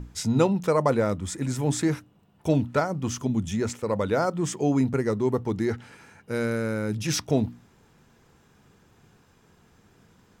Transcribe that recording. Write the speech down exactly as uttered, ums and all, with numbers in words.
não trabalhados, eles vão ser contados como dias trabalhados ou o empregador vai poder é, descontar